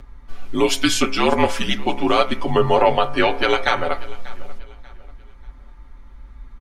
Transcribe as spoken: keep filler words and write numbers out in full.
Lo stesso giorno Filippo Turati commemorò Matteotti alla Camera.